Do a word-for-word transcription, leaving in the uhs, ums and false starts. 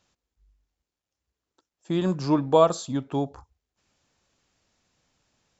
фильм джульбарс ютуб